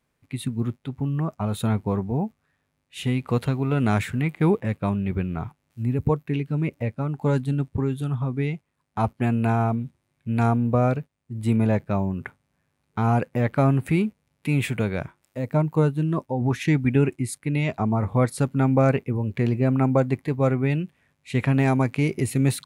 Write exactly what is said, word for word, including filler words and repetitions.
কিছু গুরুত্বপূর্ণ আলোচনা করব, সেই কথাগুলো না শুনে কেউ অ্যাকাউন্ট নেবেন না। নিরাপদ টেলিকমে অ্যাকাউন্ট করার জন্য প্রয়োজন হবে আপনার নাম, নাম্বার, জিমেল অ্যাকাউন্ট, আর অ্যাকাউন্ট ফি তিনশো টাকা। অ্যাকাউন্ট করার জন্য অবশ্যই ভিডিওর স্ক্রিনে আমার হোয়াটসঅ্যাপ নাম্বার এবং টেলিগ্রাম নাম্বার দেখতে পারবেন। সেখানে আমাকে এস এম এস